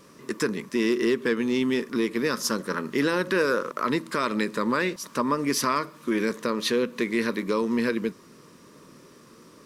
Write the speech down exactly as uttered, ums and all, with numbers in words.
එතනින් ඒ පැමිණීමේ ලේඛනය අත්සන් කරන්න. ඊළඟට අනිත් කාරණේ තමයි තමන්ගේ සාක්කුවේ නැත්නම් ෂර්ට් එකේ හරි ගවුමේ හරි